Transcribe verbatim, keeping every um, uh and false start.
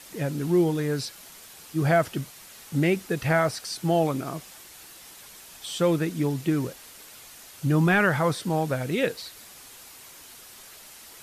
And the rule is you have to make the task small enough so that you'll do it, no matter how small that is.